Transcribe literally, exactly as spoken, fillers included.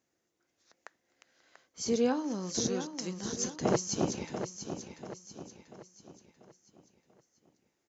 сериал алжир двенадцатая серия